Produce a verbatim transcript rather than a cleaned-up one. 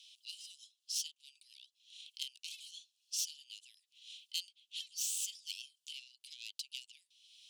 "Oh," said one girl, and "ah," said another, and "how silly," they all cried together.